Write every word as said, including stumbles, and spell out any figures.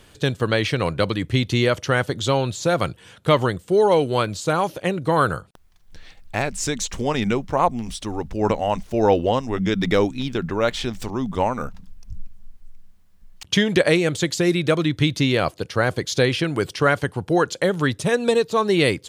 Information on W P T F Traffic Zone seven, covering four oh one South and Garner. At six twenty, no problems to report on four oh one. We're good to go either direction through Garner. Tune to A M six eighty W P T F, the traffic station with traffic reports every ten minutes on the eights.